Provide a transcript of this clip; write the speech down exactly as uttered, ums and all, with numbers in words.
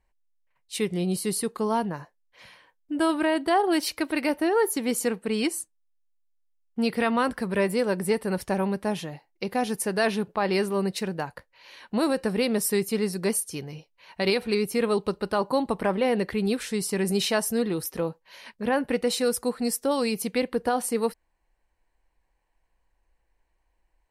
Чуть ли не сюсюкала она. «Добрая Дарлочка приготовила тебе сюрприз?» Некромантка бродила где-то на втором этаже и, кажется, даже полезла на чердак. Мы в это время суетились в гостиной. Реф левитировал под потолком, поправляя накренившуюся разнесчастную люстру. Гран притащил из кухни стол и теперь пытался его